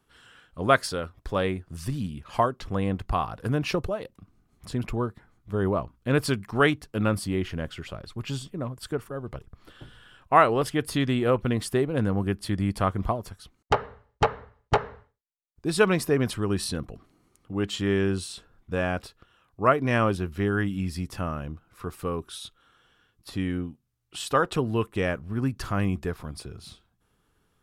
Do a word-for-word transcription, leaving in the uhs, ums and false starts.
Alexa, play the Heartland Pod, and then she'll play it. It seems to work very well. And it's a great enunciation exercise, which is, you know, it's good for everybody. All right, well, let's get to the opening statement, and then we'll get to the Talking Politics. This opening statement's really simple, which is that right now is a very easy time for folks to start to look at really tiny differences